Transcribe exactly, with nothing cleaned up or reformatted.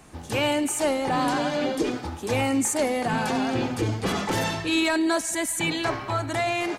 ¿Quién será? ¿Quién será? Y yo no sé si lo podré